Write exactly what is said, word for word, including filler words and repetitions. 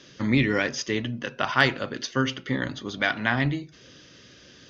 A meteorite stated that the height of its first appearance was about ninety